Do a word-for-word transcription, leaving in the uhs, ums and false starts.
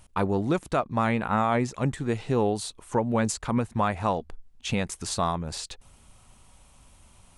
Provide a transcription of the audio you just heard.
I will lift up mine eyes unto the hills, from whence cometh my help, chants the psalmist.